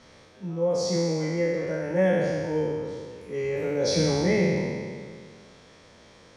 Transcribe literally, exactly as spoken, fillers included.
no ha sido un movimiento tan enérgico eh, en relación a UNESCO.